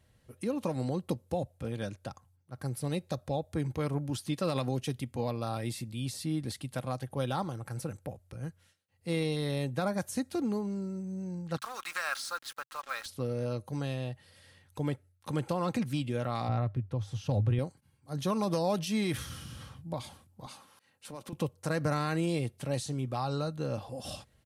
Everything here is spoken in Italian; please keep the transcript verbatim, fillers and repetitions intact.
Io lo trovo molto pop in realtà, la canzonetta pop un po' irrobustita dalla voce tipo alla A C D C, le schitarrate qua e là, ma è una canzone pop, eh? E da ragazzetto non la trovo diversa rispetto al resto, eh, come, come, come tono. Anche il video era, era piuttosto sobrio. Al giorno d'oggi bah, bah, soprattutto tre brani e tre semi ballad, oh,